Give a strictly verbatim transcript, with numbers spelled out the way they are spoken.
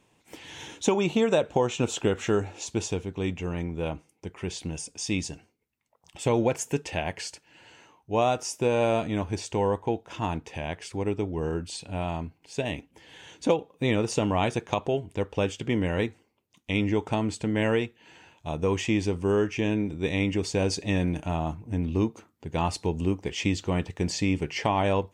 So we hear that portion of Scripture specifically during the, the Christmas season. So what's the text? What's the, you know, historical context? What are the words um, saying? So, you know, to summarize, a couple, they're pledged to be married. Angel comes to Mary. Uh, though she's a virgin, the angel says in uh, in Luke, the Gospel of Luke, that she's going to conceive a child.